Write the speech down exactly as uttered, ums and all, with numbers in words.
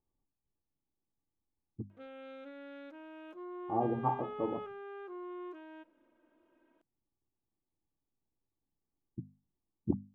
عادي، حقك طبعا.